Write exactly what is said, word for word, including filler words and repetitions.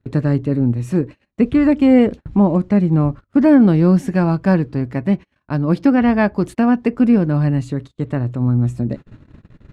いただいてるんです。できるだけもうお二人の普段の様子がわかるというかね、あのお人柄がこう伝わってくるようなお話を聞けたらと思いますので。